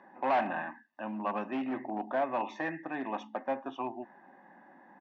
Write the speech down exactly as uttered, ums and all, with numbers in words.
Plana, amb la vedella col·locada al centre i les patates al voltant.